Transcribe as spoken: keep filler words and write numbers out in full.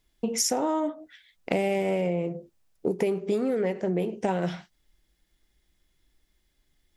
Só é, o tempinho, né, também tá